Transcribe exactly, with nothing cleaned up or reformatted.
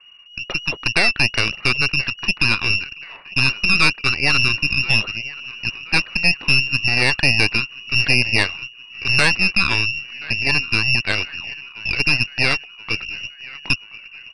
The tobacco code said nothing particular in it. It was heated up and ornamented and beautiful, with flexible trimmed with Morocco leather and gold wire. The mount was the end, and one of them with azure, the other with black ebony.